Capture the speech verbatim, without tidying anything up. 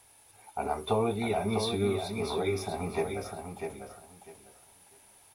An anthology and issues in race and intelligence.